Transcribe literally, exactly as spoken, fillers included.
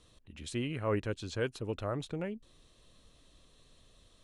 Did you see how he touched his head several times tonight?